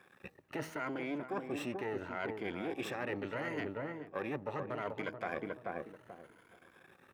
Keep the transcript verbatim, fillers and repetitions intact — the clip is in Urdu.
کہ سامعین کو خوشی کے اظہار کے لیے اشارے مل رہے ہیں اور یہ بہت بناوٹی لگتا ہے